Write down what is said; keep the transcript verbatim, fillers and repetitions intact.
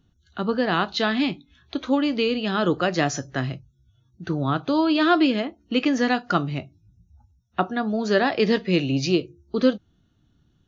अब अगर आप चाहें तो थोड़ी देर यहां रुका जा सकता है। धुआं तो यहां भी है, लेकिन जरा कम है। अपना मुंह जरा इधर फेर लीजिए, उधर